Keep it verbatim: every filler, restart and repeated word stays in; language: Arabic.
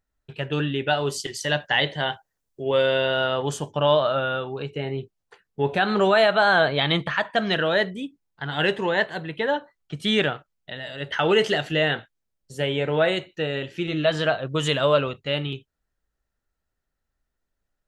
كادولي بقى والسلسلة بتاعتها و... وسقراء، آه، وايه تاني، وكم رواية بقى. يعني انت حتى من الروايات دي انا قريت روايات قبل كده كتيرة آه، اتحولت لافلام، زي رواية آه، الفيل الازرق الجزء الاول والتاني.